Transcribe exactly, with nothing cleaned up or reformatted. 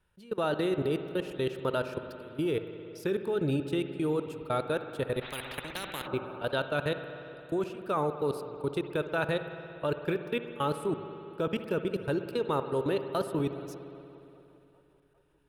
जी वाले नेत्र श्लेष्मला शुद्ध के लिए सिर को नीचे की ओर झुकाकर चेहरे पर ठंडा पानी डाला जाता है, कोशिकाओं को संकुचित करता है और कृत्रिम आंसू कभी कभी हल्के मामलों में असुविधा से